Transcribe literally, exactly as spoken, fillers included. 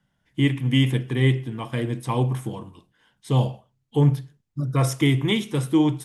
irgendwie vertreten nach einer Zauberformel. So, und das geht nicht, dass du